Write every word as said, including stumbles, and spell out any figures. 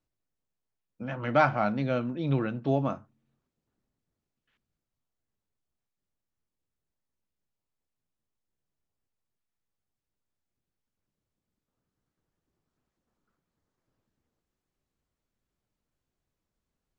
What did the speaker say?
那没办法，那个印度人多嘛。